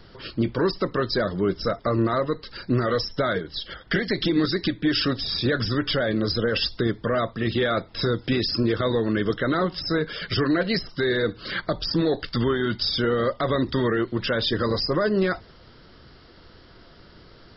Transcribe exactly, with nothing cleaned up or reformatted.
не проста працягваюцца, а нават нарастаюць. Крытыкі музыкі пішуць, як звычайна зрэшты, пра плагіат песні галоўнай выканаўцы. Журналісты абсмоктваюць авантуры ў часе галасавання.